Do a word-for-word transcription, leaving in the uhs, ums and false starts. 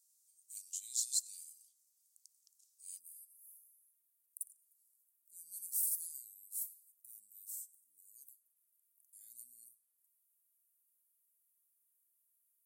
In Jesus' name, amen. There are many sounds in this world. Animal,